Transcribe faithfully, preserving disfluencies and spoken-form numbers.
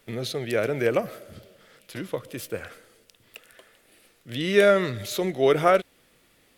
som vi er en del av. Jeg tror faktisk det. Vi som går her,